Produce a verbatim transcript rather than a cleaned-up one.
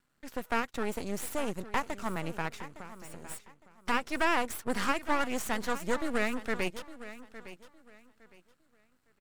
the factories that use safe and ethical manufacturing practices. Pack your bags with high-quality essentials you'll be wearing for vacation.